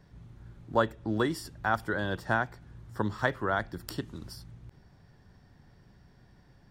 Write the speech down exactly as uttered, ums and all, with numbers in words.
like lace after an attack from hyperactive kittens.